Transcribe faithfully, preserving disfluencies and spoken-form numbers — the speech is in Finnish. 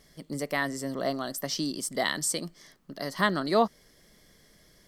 niin se käänsi sen sulle englanniksi, että she is dancing. Mutta jos hän on jo